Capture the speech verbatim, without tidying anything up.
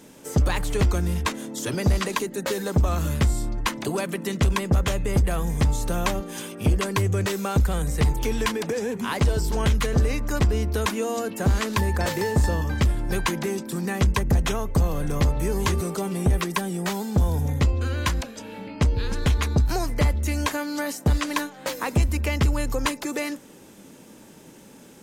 Backstroke on it, swimming in the kitchen till the bus. Do everything to me, but baby, don't stop. You don't even need my consent, killing me, baby. I just want a little bit of your time, make a day so. Make we date tonight, take a joke, call up you. You can call me every time you want more. Mm-hmm. Move that thing, come rest on me now. I get the kind of way go make you bend.